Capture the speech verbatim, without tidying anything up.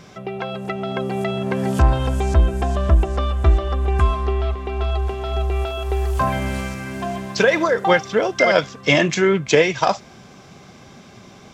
Today, we're, we're thrilled to have Andrew J. Huff